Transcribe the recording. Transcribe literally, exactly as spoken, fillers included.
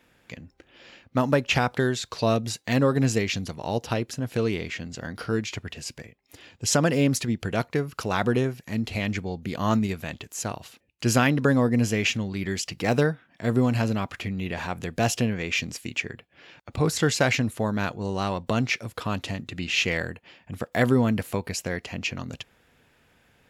Mountain bike chapters, clubs, and organizations of all types and affiliations are encouraged to participate. The summit aims to be productive, collaborative, and tangible beyond the event itself. Designed to bring organizational leaders together, everyone has an opportunity to have their best innovations featured. A poster session format will allow a bunch of content to be shared and for everyone to focus their attention on the topic.